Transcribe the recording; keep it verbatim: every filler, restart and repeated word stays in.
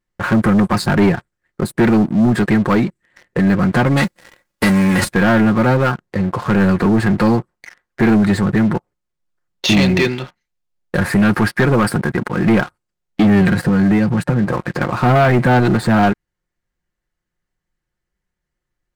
por ejemplo, no pasaría. Pues pierdo mucho tiempo ahí, en levantarme, en esperar en la parada, en coger el autobús, en todo. Pierdo muchísimo tiempo. Sí, y, entiendo. Y al final pues pierdo bastante tiempo del día. Y el resto del día pues también tengo que trabajar y tal, o sea...